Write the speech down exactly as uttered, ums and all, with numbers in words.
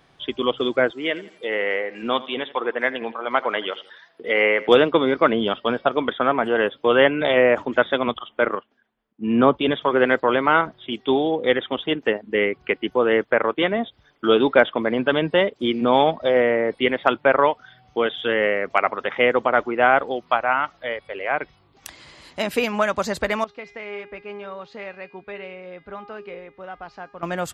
si tú los educas bien, eh, no tienes por qué tener ningún problema con ellos. Eh, pueden convivir con niños, pueden estar con personas mayores, pueden eh, juntarse con otros perros. No tienes por qué tener problema si tú eres consciente de qué tipo de perro tienes, lo educas convenientemente y no eh, tienes al perro pues eh, para proteger o para cuidar o para eh, pelear. En fin, bueno, pues esperemos que este pequeño se recupere pronto y que pueda pasar por lo menos